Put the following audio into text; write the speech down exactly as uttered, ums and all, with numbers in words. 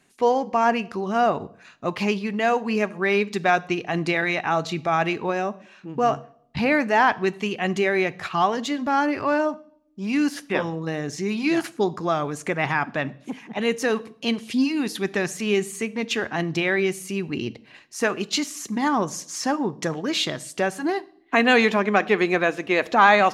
full body glow. Okay. You know, we have raved about the Undaria algae body oil. Mm-hmm. Well, pair that with the Undaria collagen body oil. Youthful, yeah. Liz, a youthful yeah. glow is going to happen. And it's uh, infused with Osea's signature Undaria seaweed. So it just smells so delicious, doesn't it? I know you're talking about giving it as a gift. I also